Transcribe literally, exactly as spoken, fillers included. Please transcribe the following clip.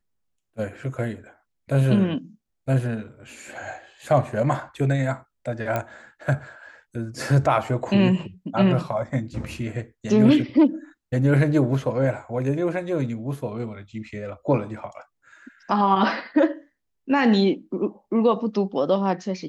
对，是可以的，但是嗯。但是学上学嘛，就那样，大家呃，这大学苦一苦，嗯拿个嗯，好一点 G P A，研究生对。研究生就无所谓了，我研究生就已经无所谓我的 G P A 了，过了就好了。啊，那你如如果不读博的话，确实